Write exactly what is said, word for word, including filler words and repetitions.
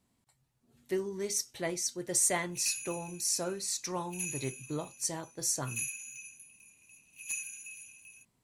Fill this place with a sandstorm so strong that it blots out the sun.